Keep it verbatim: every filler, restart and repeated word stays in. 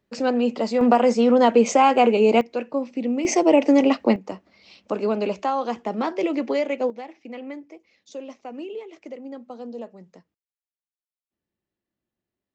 próxima administración va a recibir una pesada carga y deberá actuar con firmeza para ordenar las cuentas. Porque cuando el Estado gasta más de lo que puede recaudar, finalmente son las familias las que terminan pagando la cuenta.